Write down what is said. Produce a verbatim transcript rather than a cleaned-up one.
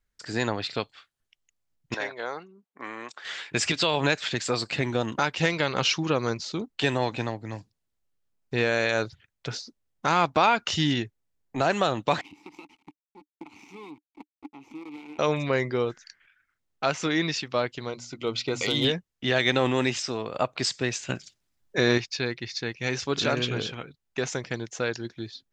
gesehen, aber ich glaube, nee. Kengan? Mhm. Es gibt's auch auf Netflix, also Kengan. Ah, Kengan Ashura meinst du? Genau, genau, genau. Ja, ja, das. Ah, Baki. Nein, Mann, Bak Oh mein Gott. Ach so, ähnlich wie Baki meinst du, glaube ich, gestern, I- gell? Ja, genau, nur nicht so abgespaced halt. Äh, Ich check, ich check. Ja, das wollte ich ansprechen Äh, halt. Gestern keine Zeit, wirklich.